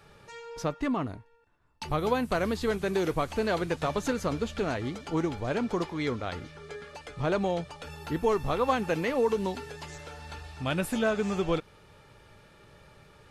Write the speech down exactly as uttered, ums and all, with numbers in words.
സത്യമാണ്. ഭഗവാൻ പരമശിവൻ തന്റെ ഒരു ഭക്തന് അവന്റെ തപസ്സിൽ സന്തുഷ്ടനായി ഒരു വരം കൊടുക്കുകയുണ്ടായി. ഫലമോ ഇപ്പോൾ ഭഗവാൻ തന്നെ ഓടുന്നു. മനസ്സിലാകുന്നത് പോലെ